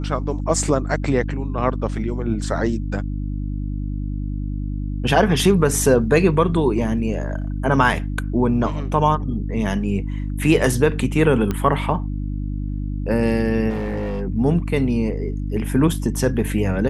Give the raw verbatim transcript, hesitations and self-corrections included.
مش عندهم اصلا اكل ياكلوه النهارده في اليوم السعيد ده. مش عارف يا شريف، بس باجي برضو يعني انا معاك، وان مهم. طبعا يعني في اسباب كتيرة للفرحة. آه، ممكن ي- الفلوس تتسبب فيها،